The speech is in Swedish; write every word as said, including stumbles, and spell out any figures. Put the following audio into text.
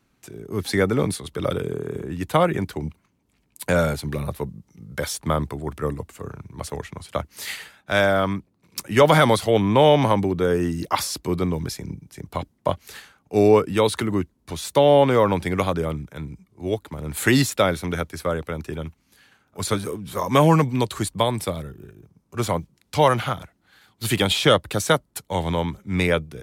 Ulf Sedelund som spelade gitarr i en ton. Eh, som bland annat var best man på vårt bröllop för en massa år sedan och sådär. Eh, jag var hemma hos honom, han bodde i Aspudden då med sin, sin pappa. Och jag skulle gå ut på stan och göra någonting och då hade jag en, en Walkman, en freestyle som det hette i Sverige på den tiden. Och så sa men har du något, något schysst band så här? Och då sa han, ta den här. Och så fick jag en köpkassett av honom med